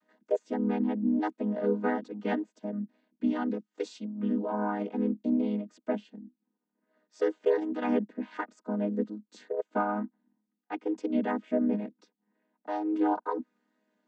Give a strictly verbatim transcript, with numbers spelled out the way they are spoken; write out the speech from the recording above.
This young man had nothing overt against him beyond a fishy blue eye and an inane expression. So feeling that I had perhaps gone a little too far, I continued after a minute, and, uh,